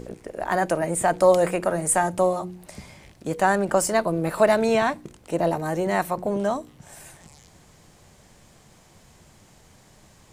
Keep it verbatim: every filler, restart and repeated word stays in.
Ana te organiza todo, dejé que organizaba todo. Y estaba en mi cocina con mi mejor amiga, que era la madrina de Facundo.